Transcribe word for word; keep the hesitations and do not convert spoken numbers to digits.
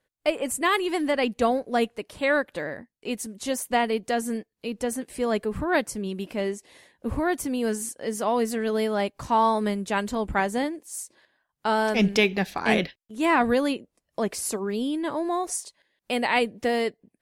It's not even that I don't like the character. It's just that it doesn't it doesn't feel like Uhura to me, because Uhura to me was is always a really like calm and gentle presence. Um, and dignified. And, yeah, really like serene almost. And I the